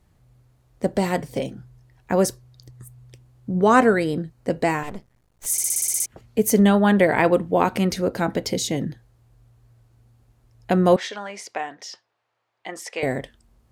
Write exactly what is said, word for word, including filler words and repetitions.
the bad thing. I was watering the bad. It's a no wonder I would walk into a competition emotionally spent and scared.